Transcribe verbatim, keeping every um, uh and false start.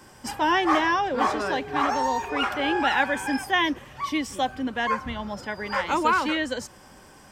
It's fine now. It was just like kind of a little freak thing, but ever since then, she's slept in the bed with me almost every night. Oh, so wow. She is a